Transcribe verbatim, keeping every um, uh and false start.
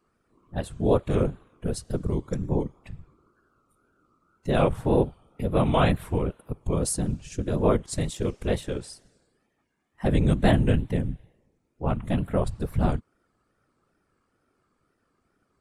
as water does a broken boat. Therefore, ever mindful, a person should avoid sensual pleasures. Having abandoned them, one can cross the flood.